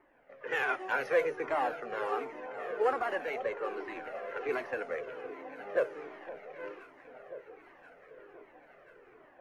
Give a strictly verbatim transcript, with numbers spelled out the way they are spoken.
No, I'll take his cigars from now on. What about a date later on this evening? I feel like celebrating. Look.